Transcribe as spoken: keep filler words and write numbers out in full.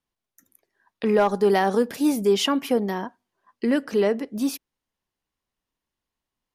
Lors de la reprise des championnats, le club dispute